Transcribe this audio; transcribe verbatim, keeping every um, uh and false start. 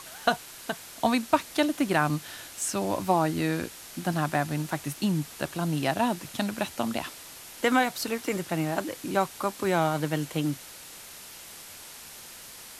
Om vi backar lite grann så var ju den här bebisen faktiskt inte planerad. Kan du berätta om det? Den var absolut inte planerad. Jakob och jag hade väl tänkt